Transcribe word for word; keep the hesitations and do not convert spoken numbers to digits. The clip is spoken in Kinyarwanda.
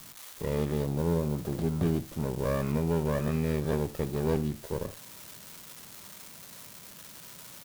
bahereye muri uwo mudugudu bituma abantu babana neza bakajya babikora.